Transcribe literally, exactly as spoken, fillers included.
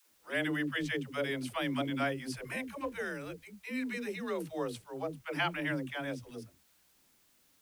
Randy, we appreciate you, buddy. And it's funny, Monday night you said, man, come up here. You need to be the hero for us for what's been happening here in the county. I said, listen,